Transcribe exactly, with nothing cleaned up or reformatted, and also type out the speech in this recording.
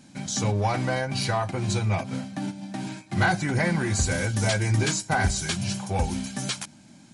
so one man sharpens another. Matthew Henry said that in this passage, quote,